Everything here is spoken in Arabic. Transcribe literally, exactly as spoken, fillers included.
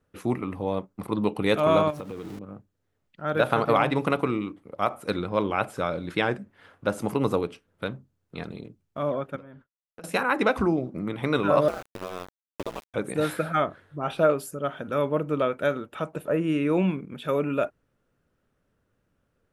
الفول اللي هو المفروض البقوليات كلها اه، بتسبب ال... ده عارفها فاهم. دي، اه. عادي ممكن اكل عدس اللي هو العدس اللي فيه عادي، بس المفروض ما ازودش، فاهم يعني. اه، اه، تمام. بس يعني عادي باكله من حين للاخر هو عادي بس يعني. ده الصراحة بعشقه الصراحة، اللي هو برضه لو اتقال اتحط في أي يوم مش هقوله لأ.